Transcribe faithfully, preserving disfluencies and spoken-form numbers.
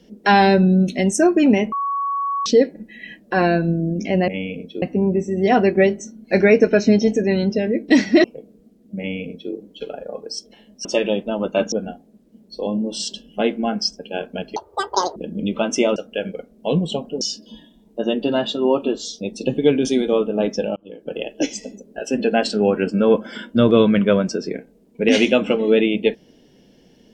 Um, and so we met ship, um, and I, I think this is yeah the great a great opportunity to do an interview. May, June, July, August. Outside right now, but that's now. So almost five months that I've met you. I mean, you can't see how September, almost October. That's international waters. It's difficult to see with all the lights around here, but yeah, that's that's, that's international waters. No, no government governs us here. But yeah, we come from a very different.